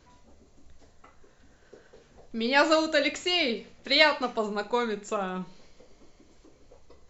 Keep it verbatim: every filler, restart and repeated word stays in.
Меня зовут Алексей, приятно познакомиться.